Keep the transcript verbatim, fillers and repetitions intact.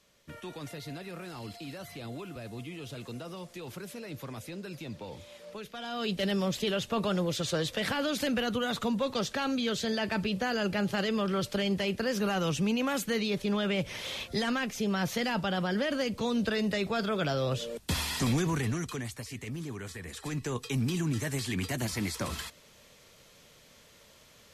Tu concesionario Renault y Dacia en Huelva y Bollullos al Condado te ofrece la información del tiempo. Pues para hoy tenemos cielos poco nubosos o despejados, temperaturas con pocos cambios. En la capital alcanzaremos los treinta y tres grados, mínimas de diecinueve. La máxima será para Valverde con treinta y cuatro grados. Tu nuevo Renault con hasta siete mil euros de descuento en mil unidades limitadas en stock.